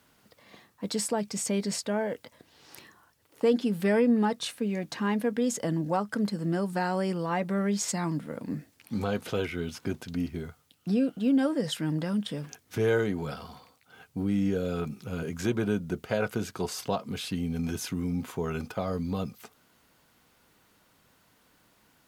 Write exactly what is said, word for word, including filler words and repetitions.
I'd just like to say to start, thank you very much for your time, Fabrice, and welcome to the Mill Valley Library Sound Room. My pleasure. It's good to be here. You you know this room, don't you? Very well. We uh, uh, exhibited the Pataphysical Slot Machine in this room for an entire month.